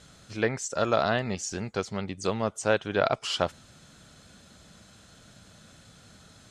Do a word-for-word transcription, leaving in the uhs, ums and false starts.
sich längst alle einig sind, dass man die Sommerzeit wieder abschafft.